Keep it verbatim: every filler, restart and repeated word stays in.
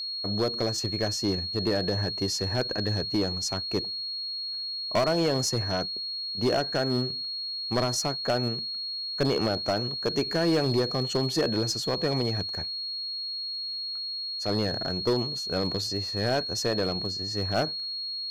buat klasifikasi ya. Jadi ada hati sehat, ada hati yang sakit. Orang yang sehat, dia akan merasakan kenikmatan ketika yang dia konsumsi adalah sesuatu yang menyehatkan. Misalnya, antum dalam posisi sehat, saya dalam posisi sehat,